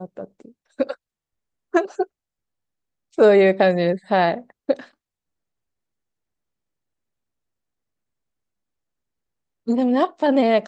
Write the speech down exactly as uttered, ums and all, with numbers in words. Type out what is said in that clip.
だったっていう。そういう感じです。はい。でもやっぱね、